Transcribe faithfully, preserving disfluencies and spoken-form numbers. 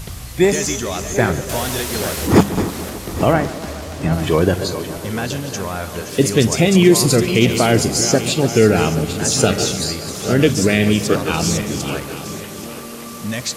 This Desi drive. Sound. Find it at your local. All right. Enjoy the episode. Imagine a drive that it's been ten years since Arcade Fire's exceptional third album, Substance, earned a Grammy for album of the year. Next